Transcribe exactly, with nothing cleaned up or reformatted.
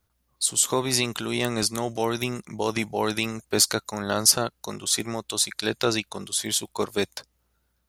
Sus hobbies incluían snowboarding, bodyboarding, pesca con lanza, conducir motocicletas y conducir su Corvette.